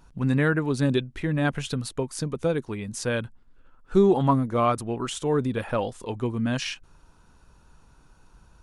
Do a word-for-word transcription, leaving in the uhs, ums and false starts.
When the narrative was ended, Pir Napishtim spoke sympathetically and said, "Who among the gods will restore thee to health, O Gilgamesh?"